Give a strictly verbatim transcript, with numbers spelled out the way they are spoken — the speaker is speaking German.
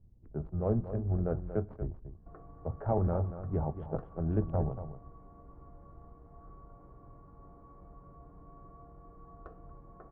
bis neunzehnhundertvierzig war Kaunas die Hauptstadt von Litauen.